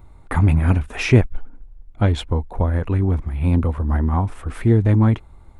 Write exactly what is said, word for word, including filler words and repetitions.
coming out of the ship. I spoke quietly with my hand over my mouth for fear they might